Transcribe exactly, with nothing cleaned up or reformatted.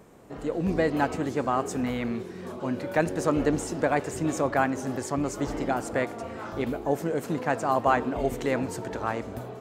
Die Umwelt natürlicher wahrzunehmen und ganz besonders im Bereich des Sinnesorgane ist ein besonders wichtiger Aspekt, eben Öffentlichkeitsarbeit und Aufklärung zu betreiben.